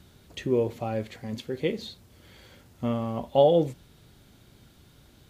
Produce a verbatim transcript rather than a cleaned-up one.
two oh five transfer case. Uh, all